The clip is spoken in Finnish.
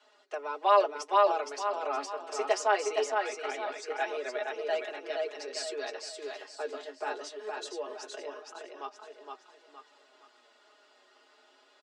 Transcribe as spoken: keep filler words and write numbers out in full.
Tämä valmista parmesanaarastetta, sitä sai siihen aikaan jo sitä hirveätä, mitä ikinä pitäisi syödä. Laitoin sen päälle suolasta ja